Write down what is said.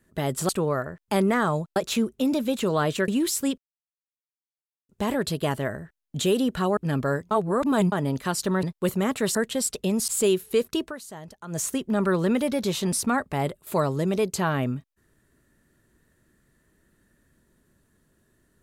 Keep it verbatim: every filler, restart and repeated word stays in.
Beds store. And now, let you individualize your you sleep better together. J D Power number, a World One in customer with mattress purchased in save fifty percent on the Sleep Number limited edition smart bed for a limited time.